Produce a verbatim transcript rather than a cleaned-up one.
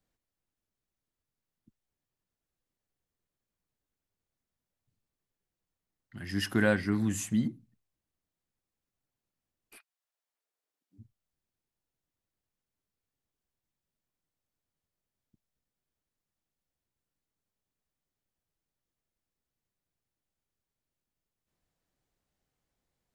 Jusque-là, je vous suis.